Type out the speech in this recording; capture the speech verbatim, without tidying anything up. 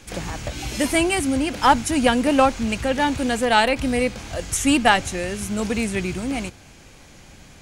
The thing is, Muneeb, अब जो younger lot निकल रहा है, उनको नजर आ रहा है कि मेरे three batches, nobody is really doing anything.